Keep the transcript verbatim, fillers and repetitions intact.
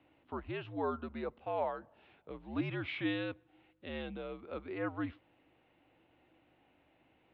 for His Word to be a part of leadership and of, of every